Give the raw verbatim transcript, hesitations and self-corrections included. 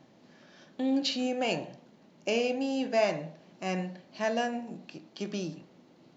Ng Chee Meng Amy Van and Helen Gilbey